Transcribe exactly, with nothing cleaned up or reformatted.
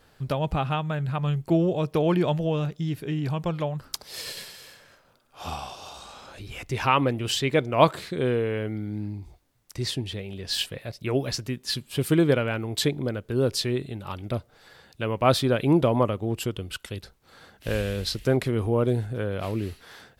Som dommerpar har man, har man gode og dårlige områder i, i håndboldloven? Oh, ja, det har man jo sikkert nok. Øhm, det synes jeg egentlig er svært. Jo, altså det, selvfølgelig vil der være nogle ting, man er bedre til end andre. Lad mig bare sige, at der er ingen dommer, der er gode til at dømme skridt. Øh, så den kan vi hurtigt øh, aflive.